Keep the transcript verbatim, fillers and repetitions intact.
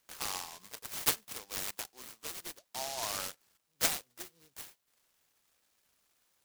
um, essentially, that was rated R that didn't